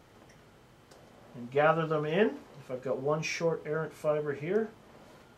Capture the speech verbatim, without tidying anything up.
and gather them in. If I've got one short errant fiber here,